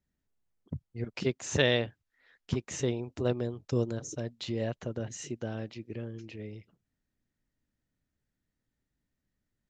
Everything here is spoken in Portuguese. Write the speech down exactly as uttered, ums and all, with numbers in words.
E o que que você, o que que você implementou nessa dieta da cidade grande aí?